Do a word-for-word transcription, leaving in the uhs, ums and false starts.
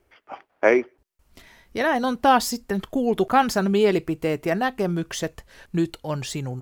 Hei. Ja näin on taas sitten kuultu kansan mielipiteet ja näkemykset. Nyt on sinun